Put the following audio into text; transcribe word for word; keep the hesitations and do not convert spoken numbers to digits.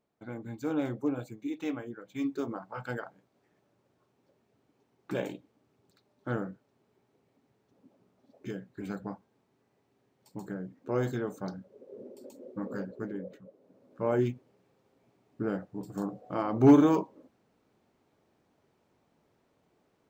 L'attenzione è buona, sentite, ma io lo sento, ma fa cagare. Play. Allora. Che è? Questa qua. Ok, poi che devo fare? Ok, qua dentro. Poi... Cos'è? Ah, burro.